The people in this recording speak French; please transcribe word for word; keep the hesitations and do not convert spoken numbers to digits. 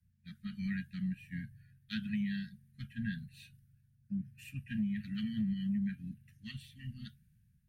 La parole est à Monsieur Adrien Quatennens pour soutenir l'amendement numéro trois cent vingt.